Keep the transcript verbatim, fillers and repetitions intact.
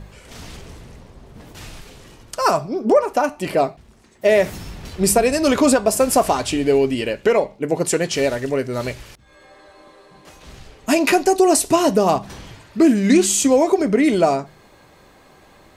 Ah, buona tattica. Eh, mi sta rendendo le cose abbastanza facili, devo dire. Però l'evocazione c'era, che volete da me? Ha incantato la spada! Bellissimo, guarda come brilla!